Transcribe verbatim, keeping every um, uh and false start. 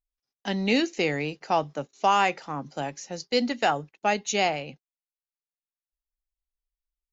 A new theory called the phi complex has been developed by J.